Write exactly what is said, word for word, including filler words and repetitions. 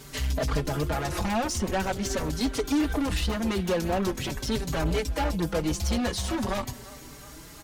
Préparé par la France et l'Arabie Saoudite, il confirme également l'objectif d'un État de Palestine souverain.